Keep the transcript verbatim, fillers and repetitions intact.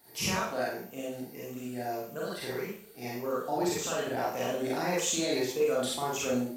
chaplain in, in the uh, military, and we're always excited about that. And the I F C A is big on sponsoring